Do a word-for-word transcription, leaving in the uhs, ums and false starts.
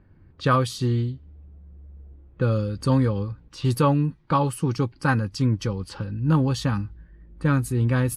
礁溪的中油，其中高速就占了近九成。那我想这样子应该